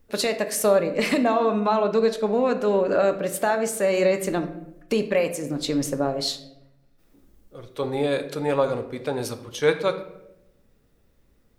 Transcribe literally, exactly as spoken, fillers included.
Početak, sorry, na ovom malo dugačkom uvodu, predstavi se i reci nam ti precizno čime se baviš. To nije, to nije lagano pitanje za početak.